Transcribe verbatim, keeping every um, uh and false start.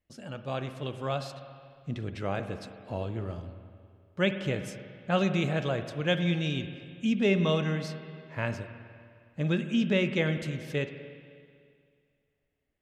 and a body full of rust into a drive that's all your own. Brake kits, L E D headlights, whatever you need, eBay Motors has it. And with eBay Guaranteed Fit,